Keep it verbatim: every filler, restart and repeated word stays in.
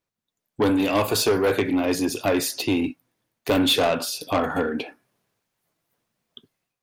When the officer recognizes Ice-T, gunshots are heard.